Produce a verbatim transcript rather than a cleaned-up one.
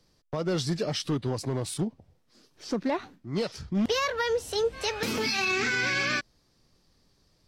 Подождите, а что это у вас на носу? Сопля? Нет. Первым сентября.